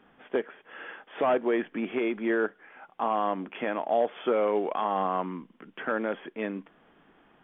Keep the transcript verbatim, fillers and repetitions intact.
sticks. Sideways behavior um, can also um, turn us in